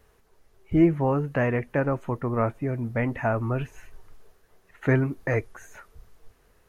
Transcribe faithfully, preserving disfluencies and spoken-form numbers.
He was director of photography on Bent Hamer's film "X".